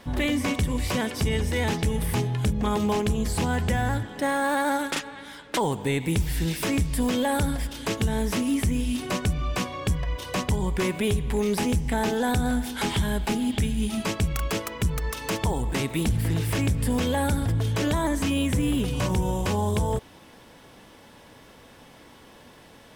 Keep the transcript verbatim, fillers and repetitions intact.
Penzi tushachezea tufu, mambo ni swadakta. Oh baby, feel free to love, lazizi. Oh baby, pumzika love, habibi. Oh baby, feel free to love, lazizi. Oh, oh, oh.